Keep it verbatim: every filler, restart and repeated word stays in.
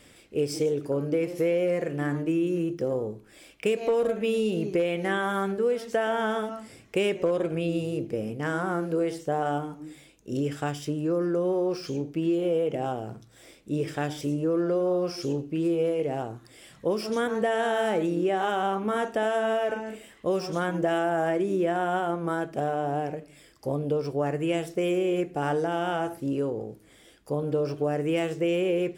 Es el conde Fernandito, que por mí penando está, que por mí penando está. Hija, si yo lo supiera, hija, si yo lo supiera, os mandaría matar, os mandaría matar, con dos guardias de palacio, con dos guardias de